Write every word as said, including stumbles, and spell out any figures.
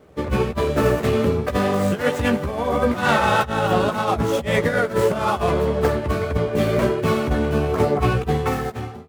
searching for my lost sugar salt.